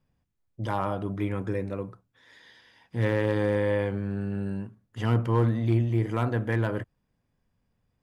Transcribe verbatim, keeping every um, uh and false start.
da Dublino a Glendalough. Ehm, diciamo che proprio l'I- l'Irlanda è bella perché